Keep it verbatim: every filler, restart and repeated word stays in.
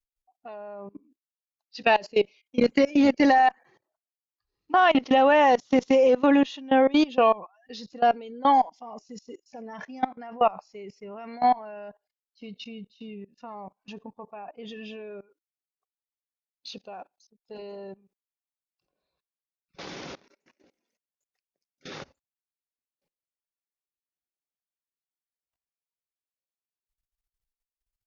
Euh, je sais pas, c'est, il était, il était là, non, il était là, ouais, c'est c'est evolutionary, genre, j'étais là, mais non, enfin, c'est, c'est- ça n'a rien à voir, c'est c'est vraiment, euh, tu, tu, tu, enfin, je comprends pas, et je, je, je sais pas, c'était,